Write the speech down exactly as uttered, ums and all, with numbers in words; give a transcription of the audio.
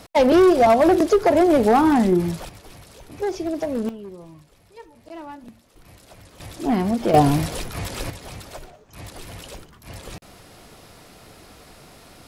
Viga, boludo, te estoy corriendo igual. No puedo decir que no está vivo. Mira, mutea la banda. Bueno, mutea.